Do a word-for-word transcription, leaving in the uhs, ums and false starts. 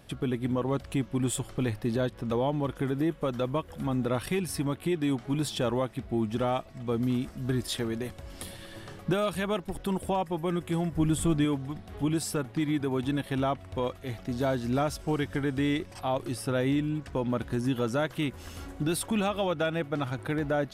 چې په لګي مروت کې پولیسو خپل احتجاج ته دوام ورکړ دی. په دبق مندراخیل سیمه کې د یو پولیس چارواکي په اجرا بمی برید شوی دی. د خیبر پختونخوا په بنو کې هم پولیسو د یو پولیس سرتیری د وژنې خلاف په احتجاج لاس پورې کړی دی او اسرائیل په مرکزی غزا کې د سکول هغه ودانۍ په نښه کړې ده